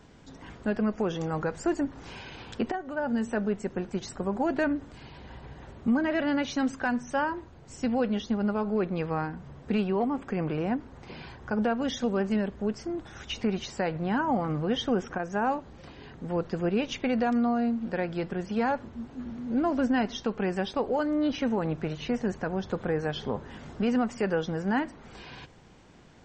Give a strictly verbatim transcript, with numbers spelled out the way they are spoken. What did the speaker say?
Но это мы позже немного обсудим. Итак, главное событие политического года. Мы, наверное, начнем с конца сегодняшнего новогоднего приема в Кремле, когда вышел Владимир Путин в четыре часа дня, он вышел и сказал, вот его речь передо мной, дорогие друзья, ну, вы знаете, что произошло, он ничего не перечислил из того, что произошло. Видимо, все должны знать.